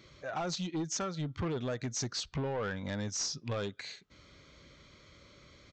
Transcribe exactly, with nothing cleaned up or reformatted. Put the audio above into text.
as you, it sounds you put it like it's exploring, and it's like